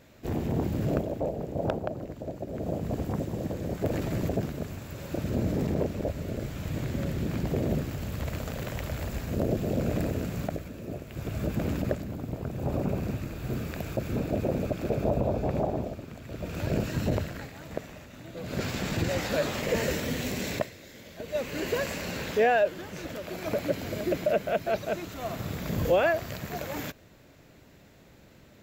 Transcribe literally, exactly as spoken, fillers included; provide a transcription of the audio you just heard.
Yeah. What?